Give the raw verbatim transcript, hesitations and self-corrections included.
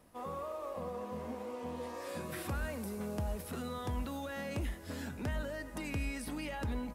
Finding life along the way, melodies we haven't